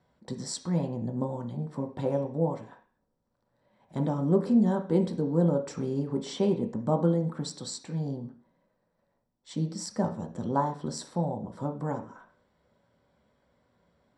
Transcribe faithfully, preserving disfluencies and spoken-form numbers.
to the spring in the morning for a pail of water, and on looking up into the willow tree which shaded the bubbling crystal stream, she discovered the lifeless form of her brother.